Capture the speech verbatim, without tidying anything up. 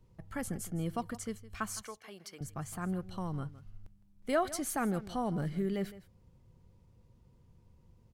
their presence in the evocative pastoral paintings by Samuel Palmer. The artist Samuel Palmer, who lived